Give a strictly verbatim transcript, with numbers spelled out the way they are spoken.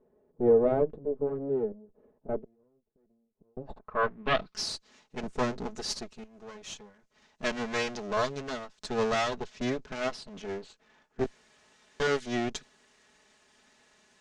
We arrived before noon at the old trading post called Buck's in front of the Stickeen Glacier, and remained long enough to allow the few passengers who were viewed